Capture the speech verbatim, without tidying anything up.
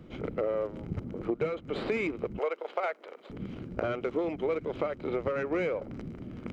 um, who does perceive the political factors, and to whom political factors are very real.